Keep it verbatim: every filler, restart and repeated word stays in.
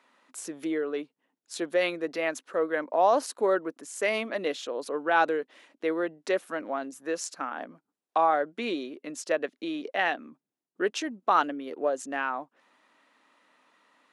severely, surveying the dance program, all scored with the same initials, or rather, they were different ones this time. R B instead of E M. Richard Bonamy it was now.